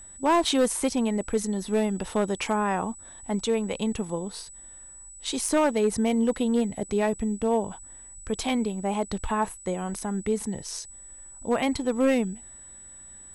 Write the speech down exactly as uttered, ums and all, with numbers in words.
While she was sitting in the prisoner's room before the trial, and during the intervals, she saw these men looking in at the open door, pretending they had to pass there on some business, or enter the room